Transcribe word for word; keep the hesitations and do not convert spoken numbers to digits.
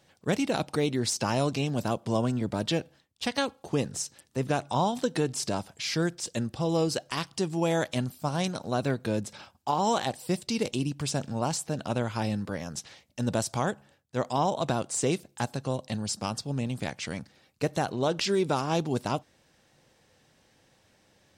Ready to upgrade your style game without blowing your budget? Check out Quince. They've got all the good stuff, shirts and polos, activewear, and fine leather goods, all at fifty to eighty percent less than other high-end brands. And the best part? They're all about safe, ethical, and responsible manufacturing. Get that luxury vibe without...